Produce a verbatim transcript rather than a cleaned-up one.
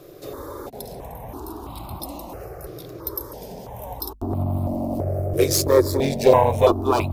They snatching these Jones up like